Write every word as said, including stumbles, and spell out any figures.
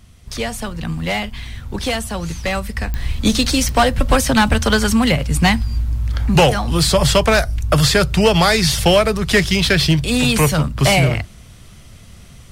O que é a saúde da mulher, o que é a saúde pélvica e o que, que isso pode proporcionar para todas as mulheres, né? Bom, então, só, só para você atua mais fora do que aqui em Xaxim. Isso, pro, pro, é.